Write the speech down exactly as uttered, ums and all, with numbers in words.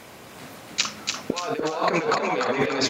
Well, they're welcome to call me. Everything is